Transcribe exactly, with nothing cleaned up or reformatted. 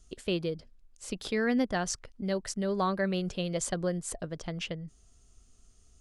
It faded. Secure in the dusk, Noakes no longer maintained a semblance of attention.